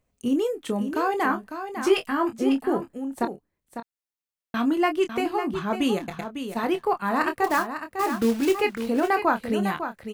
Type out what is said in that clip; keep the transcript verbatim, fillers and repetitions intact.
ᱤᱧᱤᱧ ᱪᱚᱢᱠᱟᱣᱮᱱᱟ ᱡᱮ ᱟᱢ ᱩᱱᱠᱩ ᱠᱟᱹᱢᱤ ᱞᱟᱹᱜᱤᱫ ᱛᱮᱦᱚᱸ ᱵᱷᱟᱹᱵᱤᱭᱟ ᱥᱟᱹᱨᱤ ᱠᱚ ᱟᱲᱟᱜ ᱟᱠᱟᱫᱟ ᱟᱨ ᱰᱩᱯᱞᱤᱠᱮᱴ ᱠᱷᱮᱞᱳᱱᱟ ᱠᱚ ᱟᱹᱠᱷᱨᱤᱧᱟ ᱾